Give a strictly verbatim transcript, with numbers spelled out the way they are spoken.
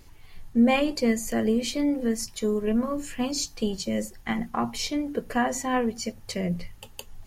Maytor's solution was to remove French teachers, an option Bokassa rejected.